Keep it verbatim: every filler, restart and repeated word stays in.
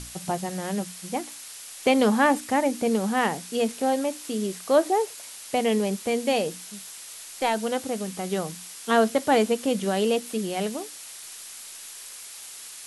No pasa nada, no, ya. Te enojas, Karen, te enojas. Y es que vos me exigís cosas, pero no entendés. Te hago una pregunta yo. ¿A vos te parece que yo ahí le exigí algo?